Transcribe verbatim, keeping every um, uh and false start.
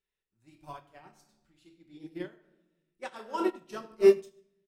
the podcast. Appreciate you being here. Yeah, I wanted to jump into